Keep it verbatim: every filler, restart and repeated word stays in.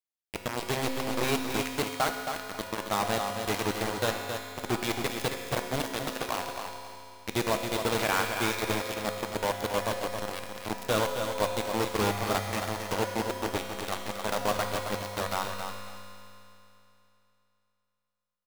Samozřejmě to může jít ještě tak, to známe, když dokonce dobí deset roků netrvá, kdy vlastně byly hráči, kdy třeba třeba třeba ta Brusel, vlastně kvůli projektu rakvěnu toho klubu, kdy ta atmosféra byla tak nepředstavná.